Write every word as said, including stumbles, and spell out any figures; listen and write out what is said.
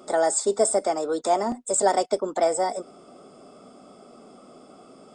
Entre les fites setena i vuitena és la recta compresa entre